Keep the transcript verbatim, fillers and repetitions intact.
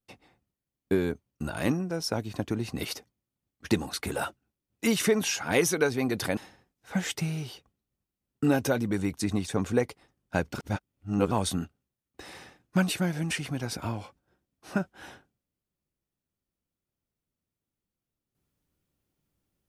Äh, nein, das sage ich natürlich nicht. Stimmungskiller. Ich find's scheiße, dass wir ihn getrennt... Verstehe ich. Natalie bewegt sich nicht vom Fleck, halb draußen. Manchmal wünsche ich mir das auch.